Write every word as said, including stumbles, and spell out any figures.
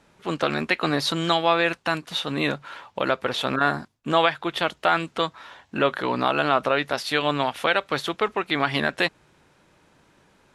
puntualmente con eso no va a haber tanto sonido o la persona no va a escuchar tanto lo que uno habla en la otra habitación o afuera, pues súper porque imagínate.